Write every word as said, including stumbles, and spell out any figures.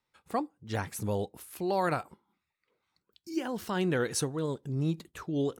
From Jacksonville, Florida. E L Finder is a real neat tool